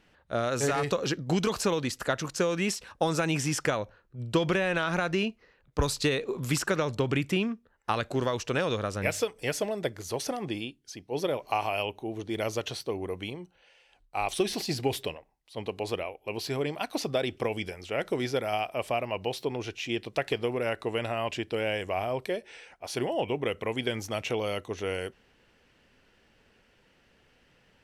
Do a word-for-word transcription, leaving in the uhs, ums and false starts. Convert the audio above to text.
uh, za to, že Goodrow chcel odísť, Tkačuk chcel odísť, on za nich získal dobré náhrady, proste vyskladal dobrý tím, ale kurva už to neodohrá za nich. Ja som, ja som len tak zo srandy si pozrel á há elku, vždy raz za čas to urobím, a v súvislosti s Bostonom som to pozeral, lebo si hovorím, ako sa darí Providence, že ako vyzerá farma Bostonu, že či je to také dobré ako v en há el, či to je aj v á há elke. A si hovorím, no dobré, Providence na čele, akože